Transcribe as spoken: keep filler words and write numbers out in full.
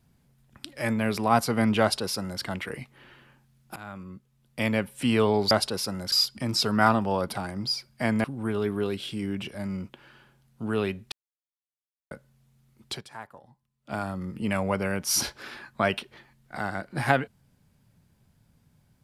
And there's lots of injustice in this country. Um, and it feels justice in this insurmountable at times. And that's really, really huge and really to tackle. Um, you know, whether it's like uh, have